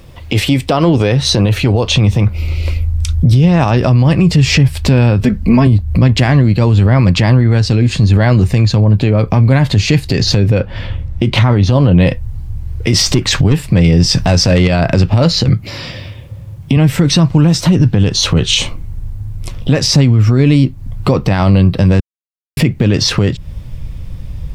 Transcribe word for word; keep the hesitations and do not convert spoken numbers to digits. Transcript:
If you've done all this, and if you're watching and think, yeah, I, I might need to shift uh, the my my January goals around, my January resolutions around, the things I want to do, I, I'm going to have to shift it so that it carries on and it it sticks with me as as a uh, as a person. You know, for example, let's take the billet switch. Let's say we've really got down and and there's a specific billet switch